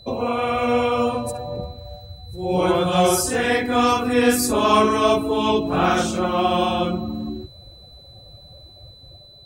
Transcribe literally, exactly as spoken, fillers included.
world. For the sake of his sorrowful passion,